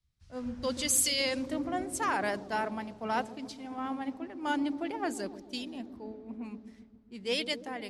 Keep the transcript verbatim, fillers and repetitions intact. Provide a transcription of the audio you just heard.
Tot ce se întâmplă în țară, dar manipulat când cineva manipulează cu tine, cu ideile tale,